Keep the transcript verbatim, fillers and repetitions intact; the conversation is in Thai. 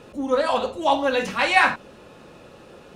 กูโดนให้ออกแล้วกูเอาเงินอะไรใช้อะ